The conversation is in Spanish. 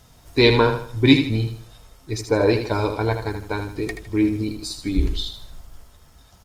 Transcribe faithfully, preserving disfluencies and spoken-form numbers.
Tema "Britney" está dedicado a la cantante Britney Spears.